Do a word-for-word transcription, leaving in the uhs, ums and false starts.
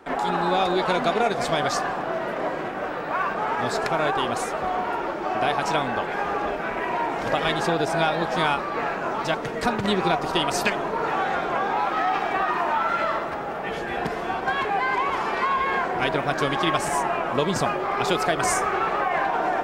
キングは上からガブられてしまいました。のしかかられています。だいはちラウンド、お互いにそうですが動きが若干鈍くなってきています。相手のパンチを見切ります。ロビンソン、足を使います。